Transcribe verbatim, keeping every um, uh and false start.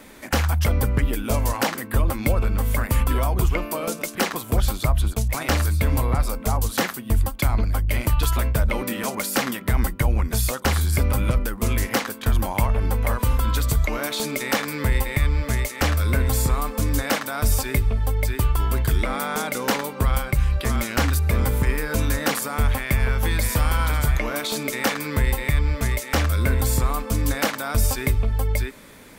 I tried to be your lover, homie, girl, and more than a friend. You always look for other people's voices, options, and plans, and then realize that I was here for you from time and again. Just like that O D always sing, you got me going in circles. Is it the love that really hit that turns my heart into purple? And just a question in me, in me, a little something that I see. Will we collide or ride? Can you understand the feelings I have inside? Just a question in me, in me, a little something that I see.